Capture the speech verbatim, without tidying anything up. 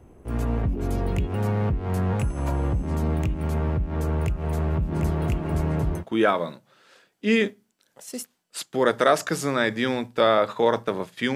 Коявано. И според разказа на един от хората във филм,